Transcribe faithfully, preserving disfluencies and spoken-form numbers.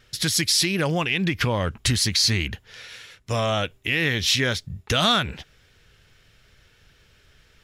to succeed. I want IndyCar to succeed. But it's just done.